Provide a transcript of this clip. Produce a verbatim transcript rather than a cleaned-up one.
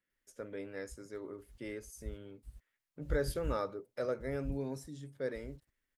também nessas eu, eu fiquei assim impressionado. Ela ganha nuances diferentes